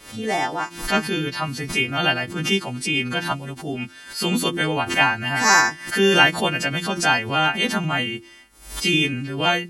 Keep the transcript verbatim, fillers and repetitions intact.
ที่แล้วอ่ะก็คือทำจีนๆเนาะหลายๆพื้นที่ของจีนก็ทำอุณหภูมิสูงสุดเป็นประวัติการนะฮะคือหลายคนอาจจะไม่เข้าใจว่าเอ๊ะทำไมจีนหรือว่า